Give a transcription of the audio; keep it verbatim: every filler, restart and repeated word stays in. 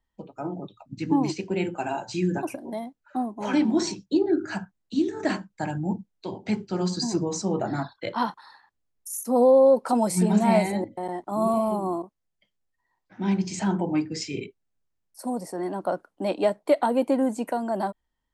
とかうんことか自分でしてくれるから自由だけど、ねうんうんうん、これもし犬か犬だったらもっとペットロスすごそうだなって、うん、あそうかもしれないですね、うん、毎日散歩も行くしそうですよねなんかねやってあげてる時間がな